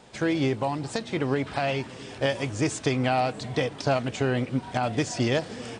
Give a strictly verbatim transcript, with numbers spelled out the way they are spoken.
Three-year bond, essentially to repay uh, existing uh, debt uh, maturing uh, this year.